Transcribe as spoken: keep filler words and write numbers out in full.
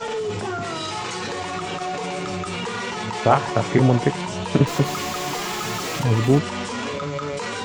صح، تفكير منطقي. مظبوط.